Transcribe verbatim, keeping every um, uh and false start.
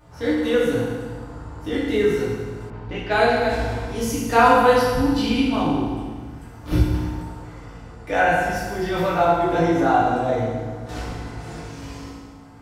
Certeza. Certeza. Tem cara de cachorro. Esse carro vai explodir, maluco. Cara, se explodir eu vou dar muita risada, velho.